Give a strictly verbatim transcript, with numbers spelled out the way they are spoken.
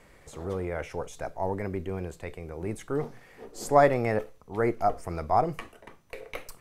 It's a really uh, short step. All we're going to be doing is taking the lead screw, sliding it right up from the bottom,